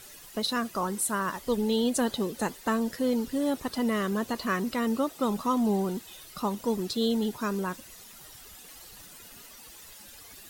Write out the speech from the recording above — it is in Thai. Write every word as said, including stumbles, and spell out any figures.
ประชากรศาสตร์กลุ่มนี้จะถูกจัดตั้งขึ้นเพื่อพัฒนามาตรฐานการรวบรวมข้อมูลของกลุ่มที่มีความหลาก